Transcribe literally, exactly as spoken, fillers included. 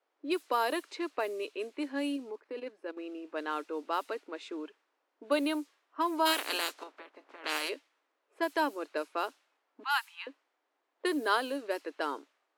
یہِ پارک چھےٚ پننہِ انتہٲئی مُختلف زمینی بناوٹو باپتھ مشہوٗر، بۄنِم ہموار علاقو پٮ۪ٹھٕ چڑایہِ، سطح مرتفع، وادیہِ تہٕ نالہٕ ویٚتہٕ تام۔